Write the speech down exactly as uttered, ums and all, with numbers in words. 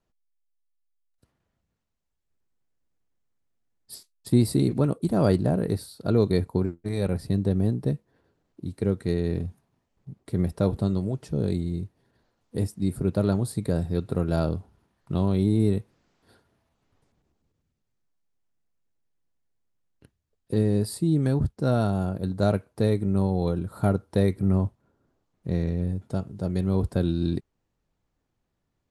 Sí, sí. Bueno, ir a bailar es algo que descubrí recientemente y creo que, que me está gustando mucho y es disfrutar la música desde otro lado, ¿no? Ir, eh, sí, me gusta el dark techno o el hard techno. eh, ta- también me gusta el